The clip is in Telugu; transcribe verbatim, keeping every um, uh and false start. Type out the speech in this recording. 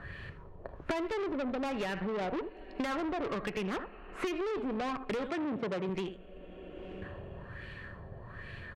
పంతొమ్మిది వందల యాభై ఆరు నవంబర్ ఒకటిన సిడ్నీ జిల్లా రూపొందించబడింది.